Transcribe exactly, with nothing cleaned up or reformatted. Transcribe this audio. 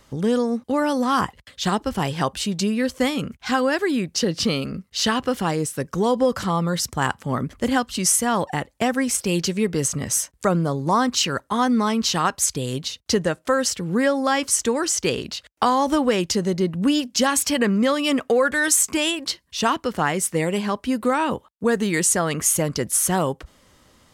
Little or a lot, Shopify helps you do your thing, however you cha-ching. Shopify is the global commerce platform that helps you sell at every stage of your business. From the launch your online shop stage to the first real-life store stage, all the way to the did we just hit a million orders stage. Shopify's there to help you grow. Whether you're selling scented soap